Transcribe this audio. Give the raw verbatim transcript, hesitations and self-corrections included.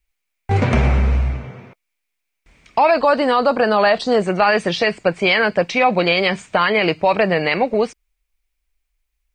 Ove godine odobreno lečenje za dvadeset šest pacijenata čije oboljenja, stanja ili povrede ne mogu